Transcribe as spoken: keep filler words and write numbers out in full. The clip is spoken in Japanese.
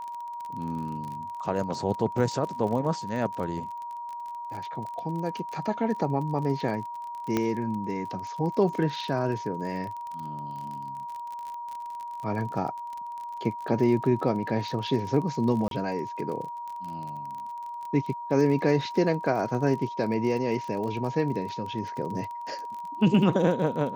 うん、彼も相当プレッシャーあったと思いますしね、やっぱり。いや、しかもこんだけ叩かれたまんまメジャー行ってるんで、多分相当プレッシャーですよね。うん。まあなんか、結果でゆくゆくは見返してほしいです。それこそノモじゃないですけど。うん。で、結果で見返して、なんか叩いてきたメディアには一切応じませんみたいにしてほしいですけどね。